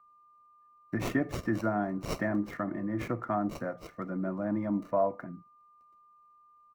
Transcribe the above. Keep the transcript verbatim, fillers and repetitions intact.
The ship's design stems from initial concepts for the Millennium Falcon.